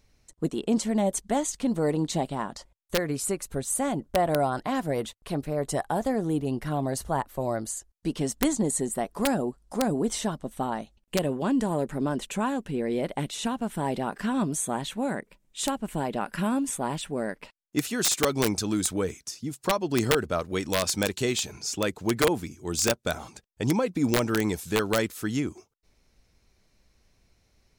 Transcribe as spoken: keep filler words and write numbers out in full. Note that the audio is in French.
with the Internet's best converting checkout. thirty-six percent better on average compared to other leading commerce platforms. Because businesses that grow, grow with Shopify. Get a one dollar per month trial period at shopify.com slash work. Shopify.com slash work. If you're struggling to lose weight, you've probably heard about weight loss medications like Wegovy or Zepbound, and you might be wondering if they're right for you.